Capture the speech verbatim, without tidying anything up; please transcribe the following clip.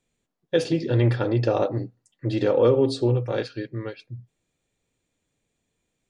Es liegt an den Kandidaten, die der Eurozone beitreten möchten.